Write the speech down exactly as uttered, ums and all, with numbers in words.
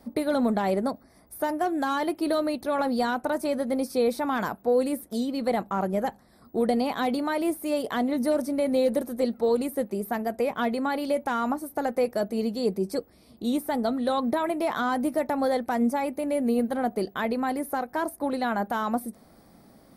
കുട്ടികളുമുണ്ടായിരുന്നു. സംഘം നാല് കിലോമീറ്ററോളം യാത്ര ചെയ്തതിനു ശേഷമാണ് പോലീസ് ഈ വിവരം അറിഞ്ഞത്. ഉടനെ അടിമാലി സി ഐ അനിൽ ജോർജിന്റെ നേതൃത്വത്തിൽ പോലീസ് എത്തി സംഘത്തെ അടിമാലിയിലെ താമസ സ്ഥലത്തേക്ക് തിരികെ എത്തിച്ചു. ഈ സംഘം ലോക്ഡൌണിന്റെ ആദ്യഘട്ടം മുതൽ പഞ്ചായത്തിന്റെ നിയന്ത്രണത്തിൽ അടിമാലി സർക്കാർ സ്കൂളിലാണ് താമസിച്ചത്.